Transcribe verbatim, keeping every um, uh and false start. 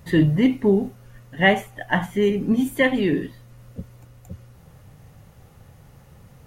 Ce dépôt reste assez mystérieuse.